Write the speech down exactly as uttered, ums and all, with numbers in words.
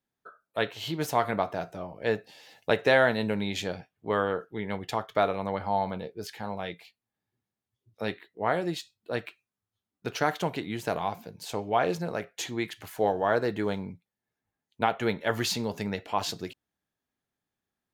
Like, he was talking about that, though. It like, there in Indonesia, where we, you know, we talked about it on the way home, and it was kinda like like, why are these like, the tracks don't get used that often, so why isn't it, like, two weeks before? Why are they doing not doing every single thing they possibly